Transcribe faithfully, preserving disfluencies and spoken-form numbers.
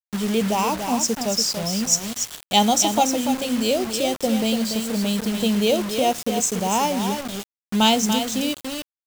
de lidar com as situações, é a nossa forma de entender o que é também o sofrimento, entender o que é a felicidade, mais do que